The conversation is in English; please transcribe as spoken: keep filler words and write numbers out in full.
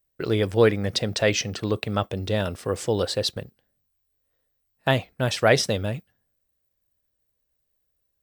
really avoiding the temptation to look him up and down for a full assessment. "Hey, nice race there, mate."